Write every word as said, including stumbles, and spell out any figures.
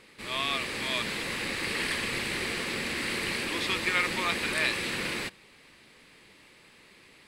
No, non posso. Devo solo tirare un po' la testa.